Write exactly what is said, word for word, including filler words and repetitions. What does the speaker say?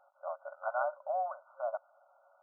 And I've always said